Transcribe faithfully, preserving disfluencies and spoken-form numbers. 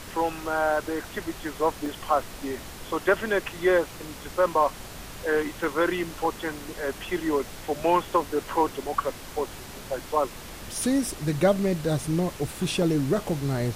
from uh, the activities of this past year. So definitely, yes, in December, uh, it's a very important uh, period for most of the pro-democracy forces inside Swaziland. Since the government does not officially recognize